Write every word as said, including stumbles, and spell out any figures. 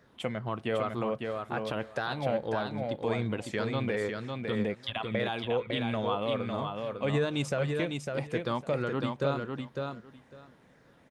mucho mejor llevarlo, llevarlo a Shark Tank, a Shark Tank o, o algún tipo de inversión, tipo de inversión donde, donde, donde quieran donde ver algo ver innovador, algo innovador, ¿no? ¿no? Oye, Dani, ¿sabes Oye, Dani, ¿sabes este, qué? Tengo que hablar este, ahorita, tengo que hablar ahorita